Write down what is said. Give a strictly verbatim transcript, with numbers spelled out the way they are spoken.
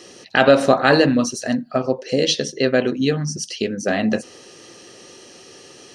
Aber vor allem muss es ein europäisches Evaluierungssystem sein, das